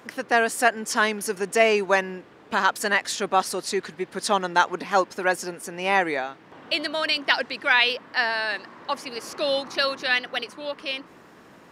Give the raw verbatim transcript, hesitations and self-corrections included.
That there are certain times of the day when perhaps an extra bus or two could be put on and that would help the residents in the area? In the morning, that would be great. Um, obviously with school, children, when it's walking.